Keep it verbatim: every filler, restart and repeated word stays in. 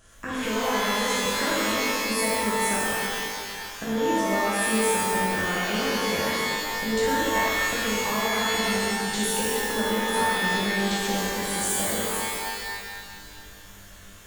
After all, he said to himself, I may as well see something of my own here, and turn back from all I had to escape the clothing from the range to the sister's.